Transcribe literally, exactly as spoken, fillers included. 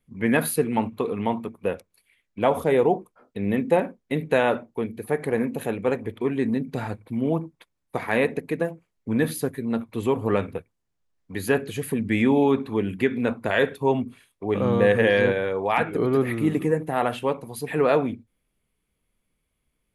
بنفس المنطق المنطق ده، لو خيروك ان انت انت كنت فاكر ان انت، خلي بالك بتقول لي ان انت هتموت في حياتك كده ونفسك انك تزور هولندا، بالذات تشوف البيوت والجبنه بتاعتهم وال اه بالظبط. وقعدت كنت بيقولوا تحكي لي ال... كده انت على شويه تفاصيل حلوه قوي.